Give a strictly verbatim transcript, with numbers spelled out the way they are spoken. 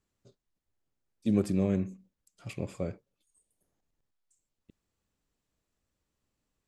sieben und die neun. Hast du noch frei.